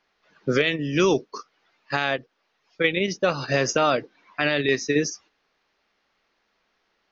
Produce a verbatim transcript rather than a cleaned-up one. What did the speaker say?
When Luke had finished the hazard analysis,